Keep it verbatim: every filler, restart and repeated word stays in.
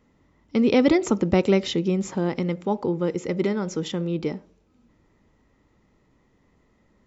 And the evidence of the backlash against her and a walkover is evident on social media.